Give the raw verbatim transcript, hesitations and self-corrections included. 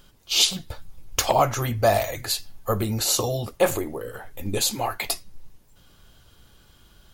Cheap, tawdry bags are being sold everywhere in this market.